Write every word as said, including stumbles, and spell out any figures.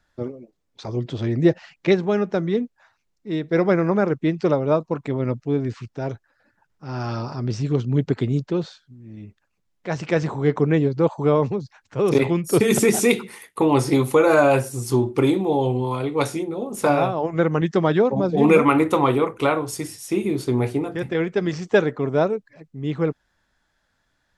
los adultos hoy en día, que es bueno también, eh, pero bueno, no me arrepiento, la verdad, porque bueno, pude disfrutar a, a mis hijos muy pequeñitos, y casi casi jugué con ellos, ¿no? Jugábamos todos Sí, juntos, sí, sí, sí, como si fuera su primo o algo así, ¿no? O sea, a un hermanito mayor, o- más un bien, ¿no? hermanito mayor, claro, sí, sí, sí, o sea, imagínate. Fíjate, ahorita me hiciste recordar, mi hijo,